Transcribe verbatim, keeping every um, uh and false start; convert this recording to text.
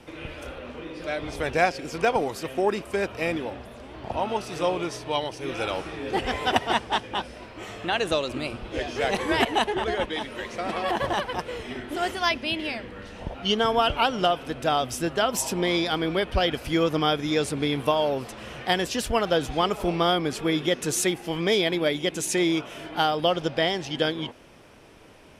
That was fantastic. It's the Devil Wolf. It's the forty-fifth annual. Almost as old as, well, I won't say it was that old. Not as old as me. Exactly. Right. Look at that baby Griggs. So what's it like being here? You know what? I love the Doves. The Doves, to me, I mean, we've played a few of them over the years and been involved. And it's just one of those wonderful moments where you get to see, for me anyway, you get to see uh, a lot of the bands you don't... You